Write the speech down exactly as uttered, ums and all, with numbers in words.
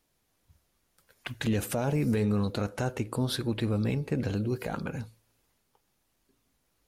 Tutti gli affari vengono trattati consecutivamente dalle due camere.